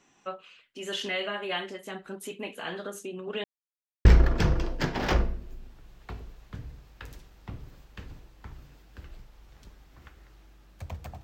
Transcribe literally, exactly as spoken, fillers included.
Diese Schnellvariante ist ja im Prinzip nichts anderes wie Nudeln.